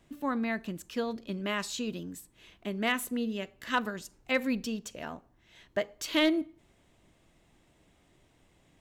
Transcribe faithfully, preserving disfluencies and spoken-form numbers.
Four Americans killed in mass shootings, and mass media covers every detail. But ten